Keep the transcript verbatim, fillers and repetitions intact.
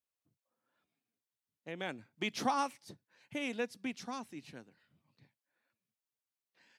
Amen. Betrothed. Hey, let's betroth each other. Okay.